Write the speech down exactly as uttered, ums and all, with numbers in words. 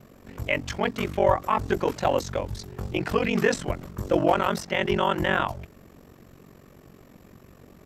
and twenty-four optical telescopes, including this one, the one I'm standing on now.